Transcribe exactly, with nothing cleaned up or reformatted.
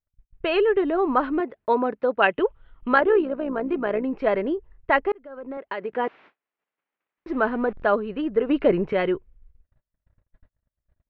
పేలుడులో మహ్మద్ ఒమర్తో పాటు మరో ఇరవై మంది మరణించారని తకర్ గవర్నర్ అధికారి మహమ్మద్ తౌహిదీ ధృవీకరించారు.